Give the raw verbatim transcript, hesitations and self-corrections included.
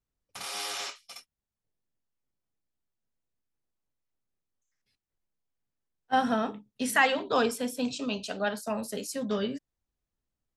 Aham. E saiu dois recentemente. Agora só não sei se o dois.